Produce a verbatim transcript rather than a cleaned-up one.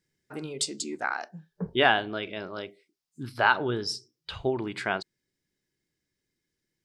avenue to do that. Yeah, and like and like that was totally trans